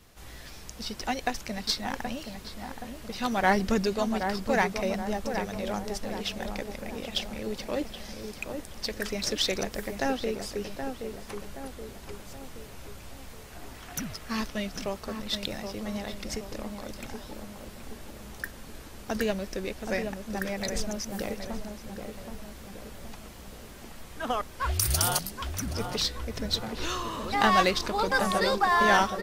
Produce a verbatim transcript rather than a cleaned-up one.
Úgyhogy azt kéne csinálni, hogy hamar ágyba dugom, hogy korán kelljen diátot menni randizni, vagy ismerkedni, meg ilyesmi. Úgyhogy csak az ilyen szükségleteket elvégzi. Hát mondjuk trollkodni is kéne, hogy menjen egy picit trollkodni. Addig, amíg többiek azért nem érnek, hiszen az ugye itt van. Itt is, itt is van. Emelést kapott, emelést. Ja.